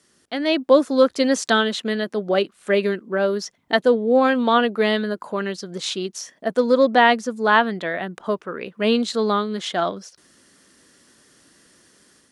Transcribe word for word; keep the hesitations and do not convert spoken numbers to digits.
And they both looked in astonishment at the white, fragrant rose, at the worn monogram in the corners of the sheets, at the little bags of lavender and potpourri ranged along the shelves.